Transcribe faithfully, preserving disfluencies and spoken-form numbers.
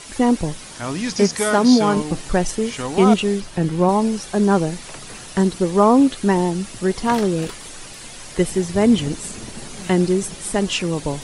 Example, I'll use this if gun, someone so oppresses, injures, and wrongs another, and the wronged man retaliates, this is vengeance, and is censurable.